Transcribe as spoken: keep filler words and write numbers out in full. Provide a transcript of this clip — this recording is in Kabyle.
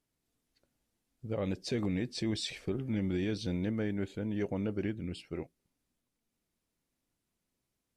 Daɣen d tagnit i usekfel n yimedyazen imaynuten yuɣen abrid n usefru.